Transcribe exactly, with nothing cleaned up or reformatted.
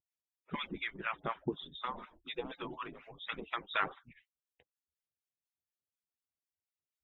چون دیگه میرفتم خصوصا دیدم دوباره محسن کم ظرف